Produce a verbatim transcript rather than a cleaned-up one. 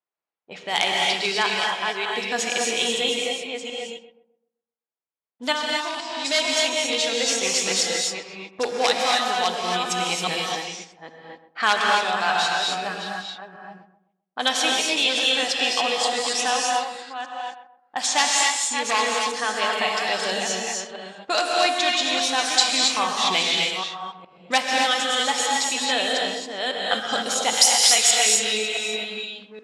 If they're able to do that, because it isn't easy. Now, you may be thinking as you're listening to this, but what if I'm the one who needs forgiveness? How do I go about showing that? And I think the key is first being honest with yourself. Assess your wrongs and how they affect others, but avoid judging yourself too harshly. Recognise there's a lesson to be learned and put the steps in place for you.